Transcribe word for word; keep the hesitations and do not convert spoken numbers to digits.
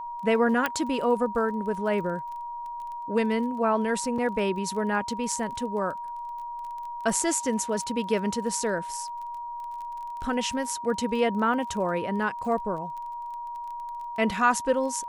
They were not to be overburdened with labor. Women, while nursing their babies, were not to be sent to work. Assistance was to be given to the serfs. Punishments were to be admonitory and not corporal. And hospitals,